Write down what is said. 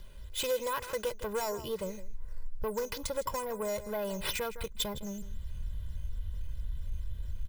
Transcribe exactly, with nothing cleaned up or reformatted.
She did not forget the roe either, but went into the corner where it lay and stroked it gently.